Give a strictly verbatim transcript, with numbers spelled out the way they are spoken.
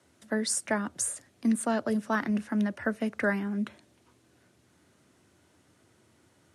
First drops and slightly flattened from the perfect round.